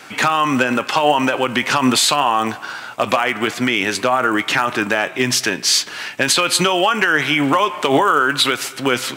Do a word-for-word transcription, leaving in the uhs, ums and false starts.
become then the poem that would become the song, Abide With Me. His daughter recounted that instance. And so it's no wonder he wrote the words with, with